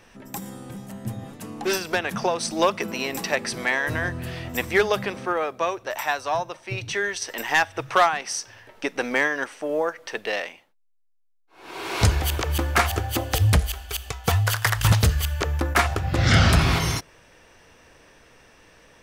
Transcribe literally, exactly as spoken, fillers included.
This has been a close look at the Intex Mariner, and if you're looking for a boat that has all the features and half the price, get the Mariner four today.